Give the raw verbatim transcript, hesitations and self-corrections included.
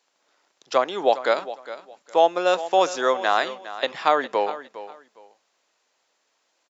Johnnie Walker, Formula four zero nine, and Haribo.